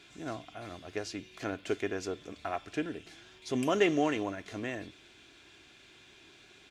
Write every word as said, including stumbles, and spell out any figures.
you know, I don't know, I guess he kind of took it as a, an opportunity. So Monday morning when I come in,